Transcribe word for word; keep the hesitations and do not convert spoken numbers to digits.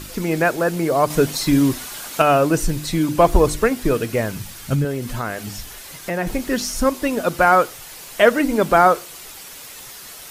to me, and that led me also to uh, listen to Buffalo Springfield again a million times. And I think there's something about everything about